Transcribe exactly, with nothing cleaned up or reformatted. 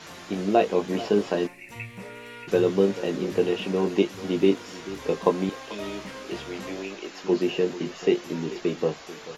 In light of recent science developments and international de debates, the committee is reviewing its position, it said in its paper.